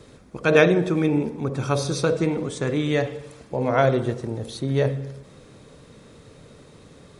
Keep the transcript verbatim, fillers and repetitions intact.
وقد علمت من متخصصة أسرية ومعالجة نفسية